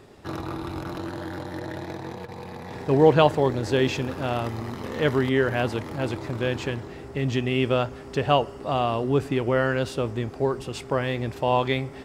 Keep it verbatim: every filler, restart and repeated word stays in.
The World Health Organization um, every year has a, has a convention in Geneva to help uh, with the awareness of the importance of spraying and fogging.